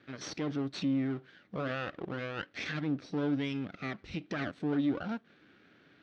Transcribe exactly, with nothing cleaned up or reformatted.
scheduled to you or, or having clothing uh, picked out for you. Uh,